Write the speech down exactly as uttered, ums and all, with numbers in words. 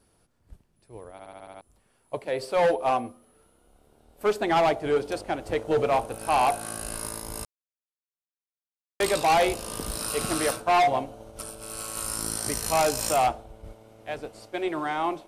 tool. Okay, so um, first thing I like to do is just kind of take a little bit off the top. Gigabyte, it can be a problem because uh, as it's spinning around,